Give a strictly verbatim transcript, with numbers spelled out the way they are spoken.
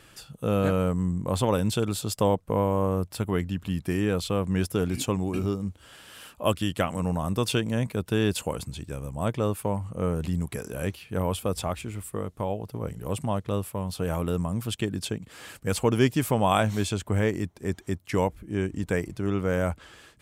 Ja. Øhm, og så var der ansættelsesstop, og så kunne jeg ikke lige blive det, og så mistede jeg lidt tålmodigheden og gik i gang med nogle andre ting, ikke? Og det tror jeg sådan set, jeg har været meget glad for. Øh, lige nu gad jeg ikke. Jeg har også været taxichauffør et par år, det var jeg egentlig også meget glad for, så jeg har jo lavet mange forskellige ting. Men jeg tror, det vigtige for mig, hvis jeg skulle have et, et, et job øh, i dag, det ville være